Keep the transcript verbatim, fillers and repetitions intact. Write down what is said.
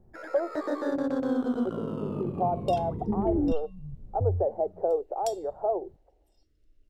Podcast. I'm your, I'm a set head coach. I am your host.